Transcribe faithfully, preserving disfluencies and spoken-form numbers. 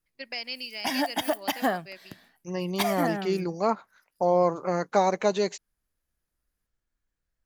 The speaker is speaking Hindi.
फिर बहने नहीं जाएंगे, गर्मी बहुत है वहां पे अभी। नहीं नहीं, मैं हल्के ही लूंगा। और अ, कार का जो